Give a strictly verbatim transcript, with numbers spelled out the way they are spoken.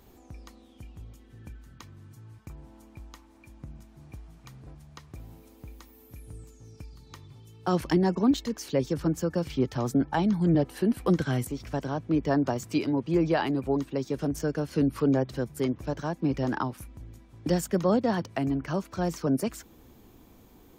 Auf einer Grundstücksfläche von ca. viertausendeinhundertfünfunddreißig Quadratmetern weist die Immobilie eine Wohnfläche von ca. fünfhundertvierzehn Quadratmetern auf. Das Gebäude hat einen Kaufpreis von